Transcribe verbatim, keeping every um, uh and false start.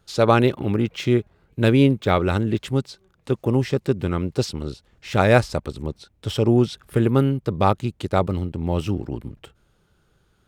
سوانح عمری چھِ نوین چاولاہن لیٖچھمٕژ تہٕ کنۄہ شیتھ تہٕ دُنمتھس منٛز شایع سپٕزمٕژ تہٕ سۅ روٗز فلمن تہٕ باقی کتابن ہُنٛد موضوع روٗدمُت۔